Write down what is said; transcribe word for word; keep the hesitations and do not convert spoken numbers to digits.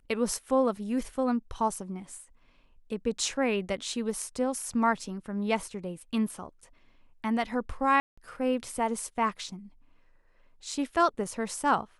It was full of youthful impulsiveness. It betrayed that she was still smarting from yesterday's insult, and that her pride craved satisfaction. She felt this herself,